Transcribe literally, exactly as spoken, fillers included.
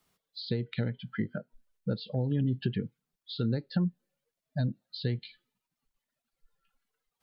save character prefab. That's all you need to do. Select him and say